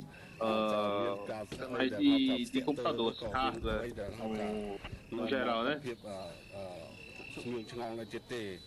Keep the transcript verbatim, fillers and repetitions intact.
Uh, mas de, de computador, hardware, no, no geral, né?